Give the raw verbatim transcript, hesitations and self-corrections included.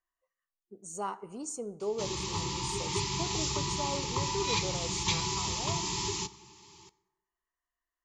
за вісім доларів на місяць, котрий хоча й не дуже доречно, але